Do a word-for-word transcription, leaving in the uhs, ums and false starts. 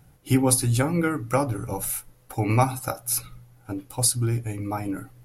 He was the younger brother of Phommathat and possibly a miner.